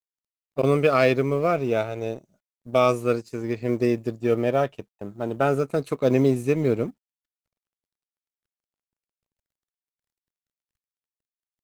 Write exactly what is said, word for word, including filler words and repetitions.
Onun bir ayrımı var ya hani bazıları çizgi film değildir diyor, merak ettim. Hani ben zaten çok anime izlemiyorum.